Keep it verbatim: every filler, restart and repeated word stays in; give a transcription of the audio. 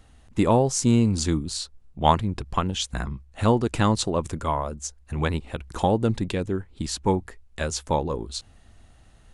The all-seeing Zeus, wanting to punish them, held a council of the gods, and when he had called them together, he spoke as follows.